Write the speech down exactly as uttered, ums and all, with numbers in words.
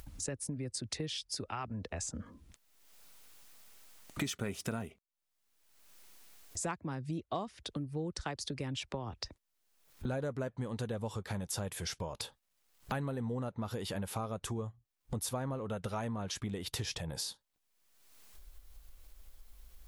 setzen wir zu Tisch zu Abendessen. Gespräch drei. Sag mal, wie oft und wo treibst du gern Sport? Leider bleibt mir unter der Woche keine Zeit für Sport. Einmal im Monat mache ich eine Fahrradtour und zweimal oder dreimal spiele ich Tischtennis.